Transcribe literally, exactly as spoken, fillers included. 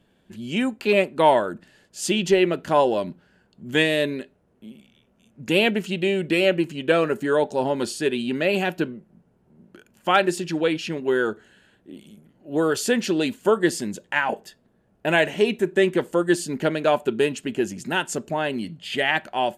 If you can't guard C J McCollum, then damned if you do, damned if you don't if you're Oklahoma City. You may have to find a situation where, where essentially Ferguson's out. And I'd hate to think of Ferguson coming off the bench because he's not supplying you jack off